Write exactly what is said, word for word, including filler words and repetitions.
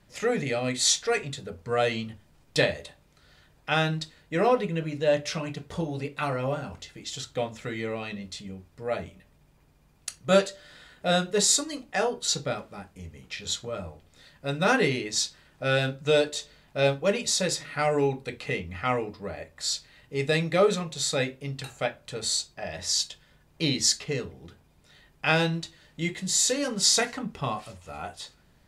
through the eye, straight into the brain, dead. And you're hardly going to be there trying to pull the arrow out if it's just gone through your eye and into your brain. But um, there's something else about that image as well, and that is uh, that uh, when it says Harold the King, Harold Rex, it then goes on to say interfectus est, is killed. And you can see on the second part of that,